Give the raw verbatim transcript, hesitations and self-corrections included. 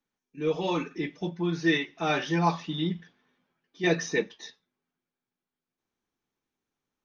Le rôle est proposé à Gérard Philipe, qui accepte.